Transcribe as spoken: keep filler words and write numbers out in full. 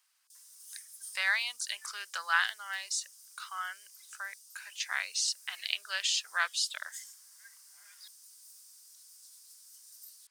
Variants include the Latinized Confricatrice and English Rubster.